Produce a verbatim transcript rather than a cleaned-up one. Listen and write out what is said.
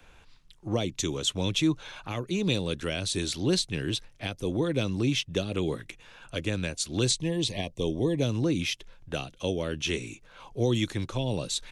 Write to us, won't you? Our email address is listeners at the word unleashed dot org. Again, that's listeners at the word unleashed dot org. Or you can call us